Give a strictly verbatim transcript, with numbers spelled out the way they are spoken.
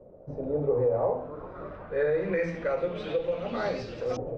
Cilindro real, é, e nesse caso eu preciso apontar mais.